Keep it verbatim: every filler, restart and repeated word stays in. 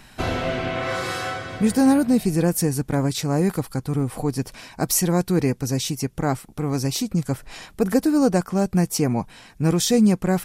Международная федерация за права человека, в которую входит Обсерватория по защите прав правозащитников, подготовила доклад на тему «Нарушение прав